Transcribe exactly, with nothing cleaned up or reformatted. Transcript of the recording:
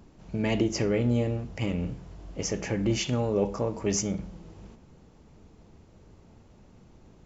Mediterranean Penne IS A Traditional Local Cuisine